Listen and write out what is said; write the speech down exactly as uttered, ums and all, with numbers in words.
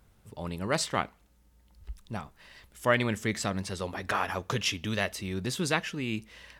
of owning a restaurant. Now, before anyone freaks out and says, oh my God, how could she do that to you? This was actually